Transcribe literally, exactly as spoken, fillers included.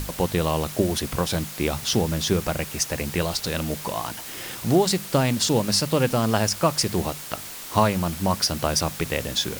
potilaalla kuusi prosenttia Suomen syöpärekisterin tilastojen mukaan. Vuosittain Suomessa todetaan lähes kaksituhatta haiman, maksan tai sappiteiden syöpää.